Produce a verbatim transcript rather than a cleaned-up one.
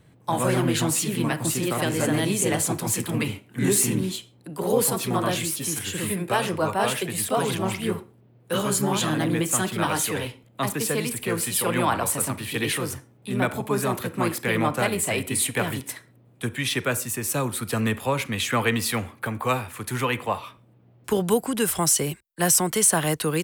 En voyant mes gencives, il m'a conseillé de faire des analyses et la sentence est tombée. Leucémie. Gros sentiment d'injustice. Je fume pas, je bois pas, je fais du sport et je mange bio. Heureusement, j'ai un ami médecin qui m'a rassuré. Un spécialiste qui est aussi sur Lyon, alors ça simplifiait les choses. Il m'a proposé un traitement expérimental et ça a été super vite. Depuis, je sais pas si c'est ça ou le soutien de mes proches, mais je suis en rémission. Comme quoi, faut toujours y croire. Pour beaucoup de Français, la santé s'arrête au rythme